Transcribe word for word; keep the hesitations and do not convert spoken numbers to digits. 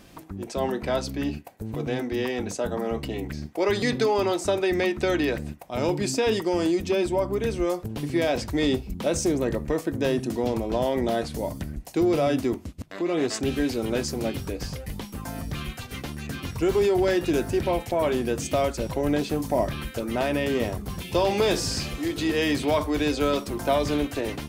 It's Omri Caspi for the N B A and the Sacramento Kings. What are you doing on Sunday, May thirtieth? I hope you say you're going U J's Walk with Israel. If you ask me, that seems like a perfect day to go on a long, nice walk. Do what I do. Put on your sneakers and lace them like this. Dribble your way to the tip-off party that starts at Coronation Park at nine A M Don't miss U G A's Walk with Israel two thousand ten.